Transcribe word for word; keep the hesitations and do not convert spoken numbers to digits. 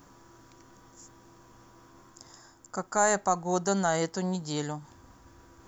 какая погода на эту неделю